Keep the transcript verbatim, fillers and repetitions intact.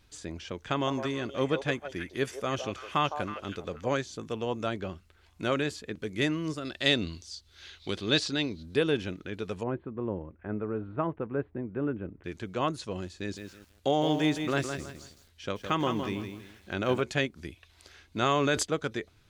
shall come on thee and overtake thee, if thou shalt hearken unto the voice of the Lord thy God. Notice, it begins and ends with listening diligently to the voice of the Lord. And the result of listening diligently to God's voice is, all these blessings shall come on thee and overtake thee. Now let's look at the